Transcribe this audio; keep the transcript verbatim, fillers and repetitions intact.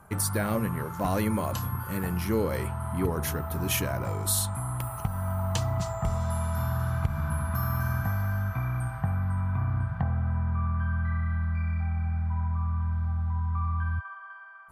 It's down and your volume up, and enjoy your trip to the shadows.